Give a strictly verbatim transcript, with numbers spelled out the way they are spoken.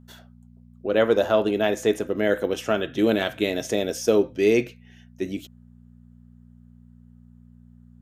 whatever the hell the United States of America was trying to do in Afghanistan is so big that you